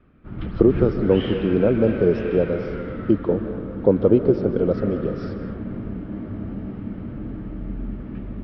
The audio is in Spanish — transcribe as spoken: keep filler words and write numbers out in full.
Frutas longitudinalmente estriadas, pico, con tabiques entre las semillas.